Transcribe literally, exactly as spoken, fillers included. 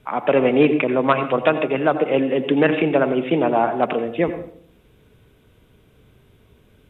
a prevenir, que es lo más importante, que es la, el, el primer fin de la medicina, la, la prevención.